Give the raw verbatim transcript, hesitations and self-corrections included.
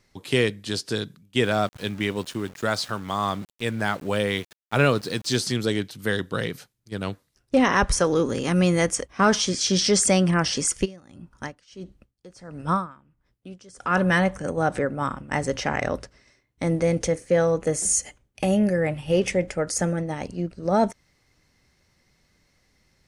kid just to get up and be able to address her mom in that way. I don't know. It's, it just seems like it's very brave, you know? Yeah, absolutely. I mean, that's how she, she's just saying how she's feeling. Like she, it's her mom. You just automatically love your mom as a child. And then to feel this anger and hatred towards someone that you love.